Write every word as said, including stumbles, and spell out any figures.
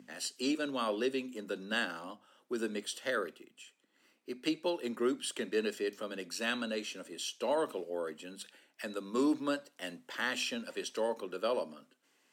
as even while living in the now with a mixed heritage. If people in groups can benefit from an examination of historical origins and the movement and passion of historical development,